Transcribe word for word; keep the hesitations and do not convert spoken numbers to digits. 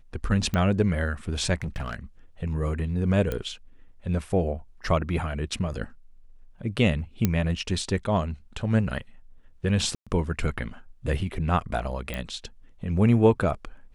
The prince mounted the mare for the second time and rode into the meadows, and the foal trotted behind its mother. Again he managed to stick on till midnight. Then a sleep overtook him that he could not battle against, and when he woke up,